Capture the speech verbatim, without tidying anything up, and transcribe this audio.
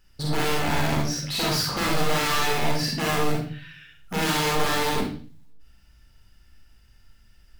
as well as just close my eyes and allow my